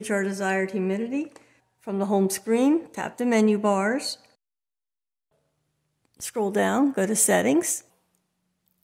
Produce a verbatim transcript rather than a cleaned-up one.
our desired humidity. From the home screen, tap the menu bars. Scroll down, go to Settings.